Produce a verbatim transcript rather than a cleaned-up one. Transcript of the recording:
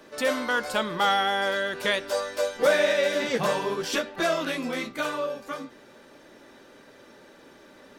Timber to market. Way ho, shipbuilding we go from...